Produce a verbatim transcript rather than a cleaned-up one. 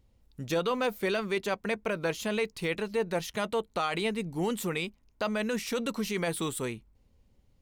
ਜਦੋਂ ਮੈਂ ਫ਼ਿਲਮ ਵਿੱਚ ਆਪਣੇ ਪ੍ਰਦਰਸ਼ਨ ਲਈ ਥੀਏਟਰ ਦੇ ਦਰਸ਼ਕਾਂ ਤੋਂ ਤਾੜੀਆਂ ਦੀ ਗੂੰਜ ਸੁਣੀ ਤਾਂ ਮੈਨੂੰ ਸ਼ੁੱਧ ਖੁਸ਼ੀ ਮਹਿਸੂਸ ਹੋਈ।